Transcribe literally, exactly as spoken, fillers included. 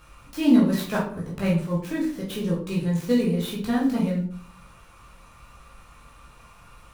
Tina was struck with the painful truth that she looked even silly as she turned to him.